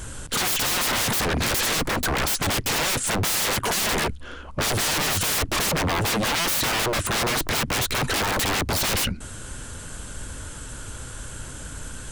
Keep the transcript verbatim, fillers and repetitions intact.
When this happened to us, and it came from being recorded, although it is very probable that you will see it before these papers can come into your possession.